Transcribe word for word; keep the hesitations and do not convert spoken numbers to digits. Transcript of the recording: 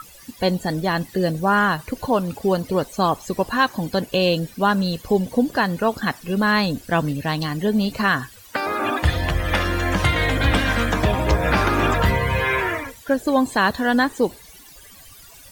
เป็นสัญญาณเตือนว่าทุกคนควรตรวจสอบสุขภาพของตนเองว่ามีภูมิคุ้มกันโรคหัดหรือไม่เรามีรายงานเรื่องนี้ค่ะกระทรวงสาธารณสุข